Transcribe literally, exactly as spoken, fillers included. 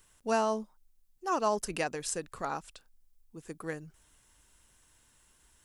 "Well, not altogether," said Kraft, with a grin.